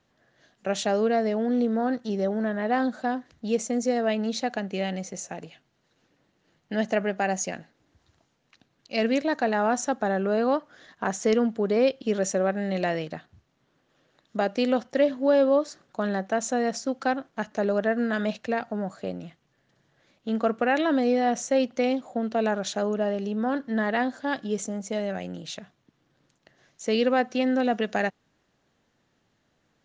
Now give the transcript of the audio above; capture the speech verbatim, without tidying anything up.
ralladura de un limón y de una naranja y esencia de vainilla cantidad necesaria. Nuestra preparación. Hervir la calabaza para luego hacer un puré y reservar en heladera. Batir los tres huevos con la taza de azúcar hasta lograr una mezcla homogénea. Incorporar la medida de aceite junto a la ralladura de limón, naranja y esencia de vainilla. Seguir batiendo la preparación.